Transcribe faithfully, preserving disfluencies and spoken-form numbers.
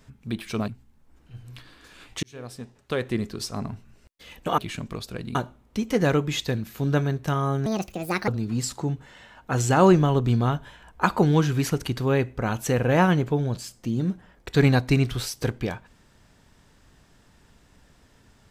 byť čo naj. Čiže vlastne to je tinnitus, áno. No a v tichšom prostredí. A ty teda robíš ten fundamentálny základný výskum a zaujímalo by ma, ako môžu výsledky tvojej práce reálne pomôcť tým, ktorí na tinnitus trpia.